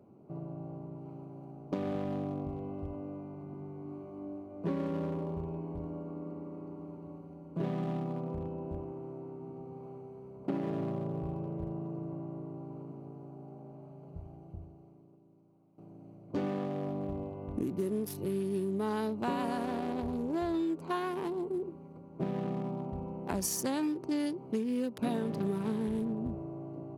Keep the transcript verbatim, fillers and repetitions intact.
You didn't see my Valentine. I sent it via pantomime.